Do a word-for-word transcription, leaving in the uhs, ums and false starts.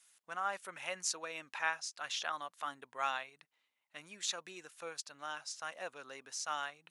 When I from hence away am past, I shall not find a bride, and you shall be the first and last I ever lay beside.